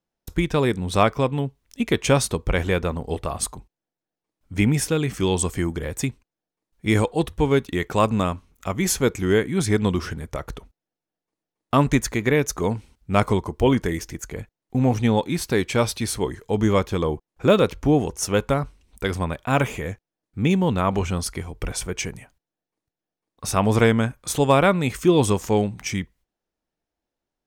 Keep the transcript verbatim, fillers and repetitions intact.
spýtal jednu základnú, i keď často prehliadanú otázku. Vymysleli filozofiu Gréci? Jeho odpoveď je kladná a vysvetľuje ju zjednodušene takto. Antické Grécko, nakoľko politeistické, umožnilo istej časti svojich obyvateľov hľadať pôvod sveta, tzv. Arché, mimo náboženského presvedčenia. Samozrejme, slová ranných filozofov či